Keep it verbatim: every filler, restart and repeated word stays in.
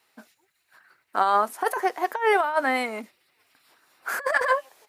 아, 살짝 헷, 헷갈릴만 하네.